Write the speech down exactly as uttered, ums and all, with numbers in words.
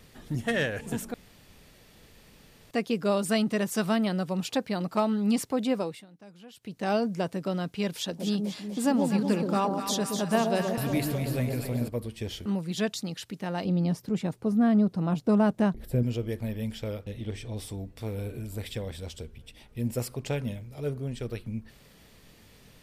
Nie. Takiego zainteresowania nową szczepionką nie spodziewał się także szpital, dlatego na pierwsze dni zamówił tylko trzysta dawek. Zainteresowanie nas bardzo cieszy. Mówi rzecznik szpitala imienia Strusia w Poznaniu, Tomasz Dolata. Chcemy, żeby jak największa ilość osób zechciała się zaszczepić. Więc zaskoczenie, ale w gruncie o takim